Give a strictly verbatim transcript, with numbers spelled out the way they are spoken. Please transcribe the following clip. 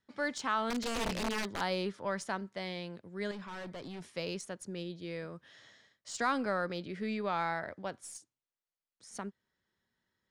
super challenging in your life or something really hard that you faced that's made you stronger or made you who you are? What's something